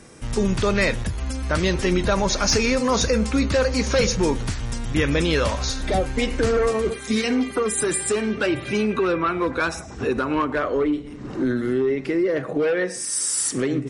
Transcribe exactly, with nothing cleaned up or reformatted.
punto net. También te invitamos a seguirnos en Twitter y Facebook. Bienvenidos. Capítulo ciento sesenta y cinco de MangoCast. Estamos acá hoy, ¿qué día es? Jueves veinte